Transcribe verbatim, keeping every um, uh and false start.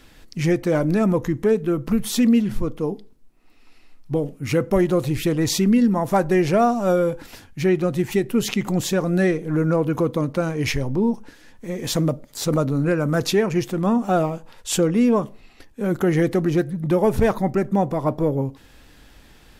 j'ai été amené à m'occuper de plus de six mille photos. Bon, je n'ai pas identifié les six mille, mais enfin déjà, euh, j'ai identifié tout ce qui concernait le nord du Cotentin et Cherbourg, et ça m'a, ça m'a donné la matière justement à ce livre euh, que j'ai été obligé de refaire complètement par rapport au,